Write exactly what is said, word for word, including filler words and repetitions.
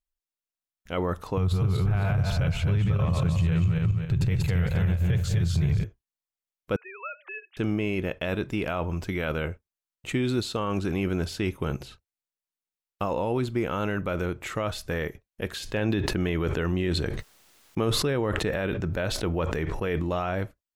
I work closely with Pat, especially, but also Jim, to take care of any fixes needed. But they left it to me to edit the album together, choose the songs and even the sequence. I'll always be honored by the trust they extended to me with their music. Mostly I work to edit the best of what they played live,